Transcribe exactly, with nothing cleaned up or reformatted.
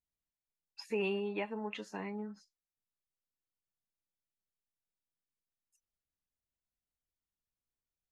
Sí, ya hace muchos años.